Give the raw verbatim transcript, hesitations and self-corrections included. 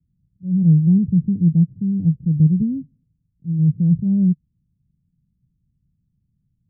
They had a one percent reduction of turbidity in their source water.